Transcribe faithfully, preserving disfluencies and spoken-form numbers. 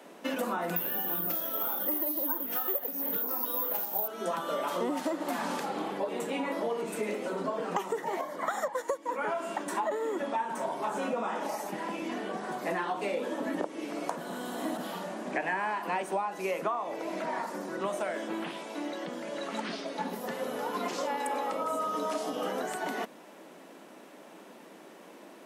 Kumain sampai that's holy water. Oh, you think it's holy spirit? Girls, aku di Bangkok, masih kumain. Kana okay. Kana nice one, sige, go. Closer.